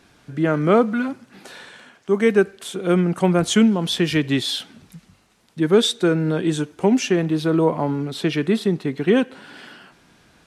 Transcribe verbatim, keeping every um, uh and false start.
Bien meuble, da geht es um eine Konvention am C G dix. Ihr wisst, ist es Pumpchen, die sind am C G dix integriert.